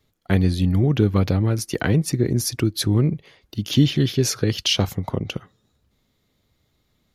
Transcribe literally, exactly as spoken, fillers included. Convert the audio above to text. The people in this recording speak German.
Eine Synode war damals die einzige Institution, die kirchliches Recht schaffen konnte.